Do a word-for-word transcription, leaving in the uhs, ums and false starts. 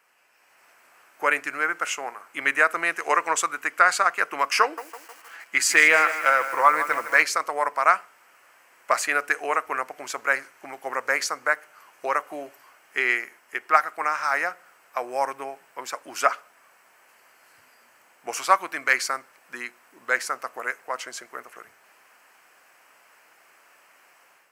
cuarenta y nueve personas. Inmediatamente, ahora que nós detectar essa aqui, a tomar ação, e seja uh, provavelmente na bijstand a hora parar, passando até hora que nós vamos cobrar bijstand back, hora que a placa com a raia, a hora vamos usar. Você sabe que tem bijstand de bijstand a quatrocentos e cinquenta florins.